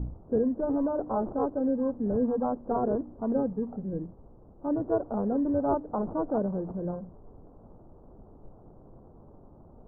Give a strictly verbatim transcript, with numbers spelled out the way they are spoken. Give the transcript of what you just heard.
Film हमार आशा के अनुरूप नहीं होबा कारण हमरा दुख भेल। हम एकर आनंद लेबाक आशा कर रहल छलहुँ।